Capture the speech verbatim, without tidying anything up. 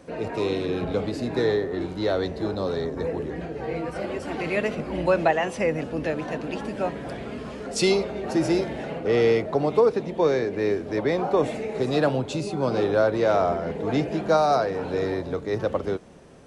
Este, los visite el día veintiuno de, de julio. ¿En los años anteriores dejó un buen balance desde el punto de vista turístico? Sí, sí, sí. Eh, como todo este tipo de, de, de eventos, genera muchísimo en el área turística, eh, de lo que es la parte